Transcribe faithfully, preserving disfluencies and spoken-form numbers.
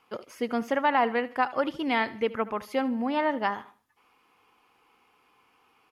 se conserva la alberca original de proporción muy alargada.